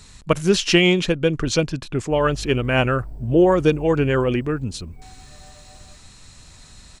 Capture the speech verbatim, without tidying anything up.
But this change had been presented to Florence in a manner more than ordinarily burdensome.